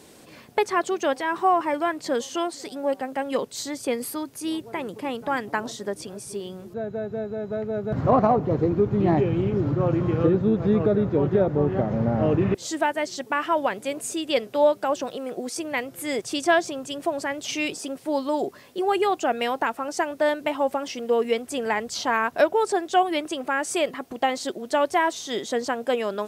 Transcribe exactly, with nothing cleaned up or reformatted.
被查出酒驾后，还乱扯说是因为刚刚有吃咸酥鸡。带你看一段当时的情形。在在在在在在在，我头食咸酥鸡啊，零点一五到零点二。咸酥鸡跟你酒驾无同啦。事发在十八号晚间七点多，高雄一名吴姓男子骑车行经凤山区新富路，因为右转没有打方向灯，被后方巡逻员警拦查。而过程中，员警发现他不但是无照驾驶，身上更有浓